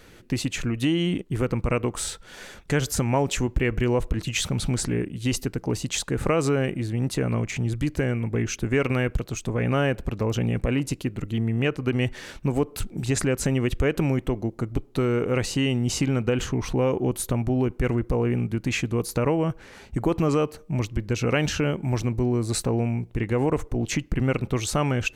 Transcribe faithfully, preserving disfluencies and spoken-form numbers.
тысяч людей, и в этом парадокс. Кажется, мало чего приобрела в политическом смысле. Есть эта классическая фраза, извините, она очень избитая, но боюсь, что верная, про то, что война — это продолжение политики другими методами. Но вот если оценивать по этому итогу, как будто Россия не сильно дальше ушла от Стамбула первой половины две тысячи двадцать второго, и год назад, может быть, даже раньше, можно было за столом переговоров получить примерно то же самое, что